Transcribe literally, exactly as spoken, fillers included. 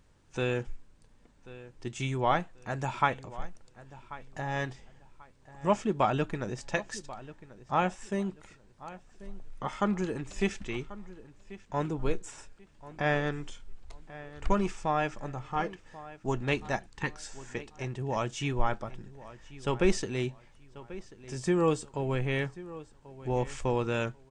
the the the G U I and the height of it. And roughly by looking at this text, I think one hundred fifty on the width and twenty-five on the height would make that text fit into our G U I button. So basically, the zeros over here were for the